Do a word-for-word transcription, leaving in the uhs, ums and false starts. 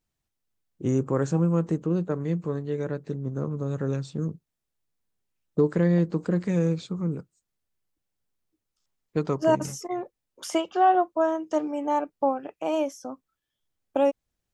Y por esas mismas actitudes también pueden llegar a terminar una relación. ¿Tú crees, tú crees que eso es verdad? ¿Qué te O sea, opinas? sí, sí, claro, pueden terminar por eso, pero